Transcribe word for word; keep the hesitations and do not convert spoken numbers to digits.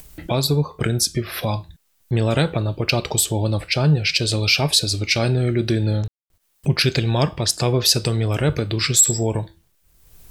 базових принципів ФА. Міларепа на початку свого навчання ще залишався звичайною людиною. Учитель Марпа ставився до Міларепи дуже суворо.